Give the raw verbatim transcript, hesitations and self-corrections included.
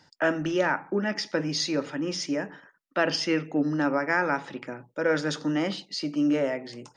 Envià una expedició fenícia per circumnavegar l'Àfrica, però es desconeix si tingué èxit.